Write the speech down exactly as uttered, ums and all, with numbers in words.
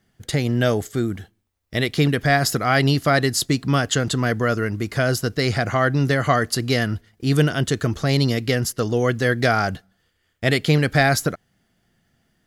obtain no food. And it came to pass that I, Nephi, did speak much unto my brethren, because that they had hardened their hearts again, even unto complaining against the Lord their God. And it came to pass that